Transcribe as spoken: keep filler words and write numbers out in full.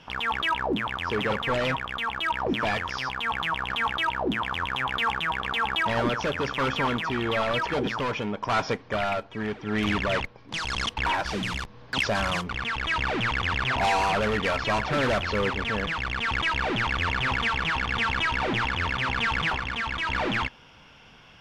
So we gotta play effects. And let's set this first one to, uh, let's go distortion, the classic uh, three oh three, like, acid sound. Aw, there we go. So I'll turn it up so we can hear it.